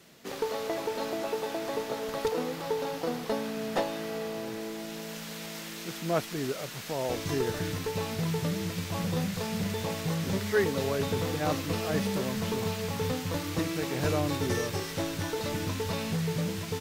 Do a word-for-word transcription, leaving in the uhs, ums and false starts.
This must be the Upper Falls here. There's a tree in the way just down from the ice storm, so I think they can head on to uh,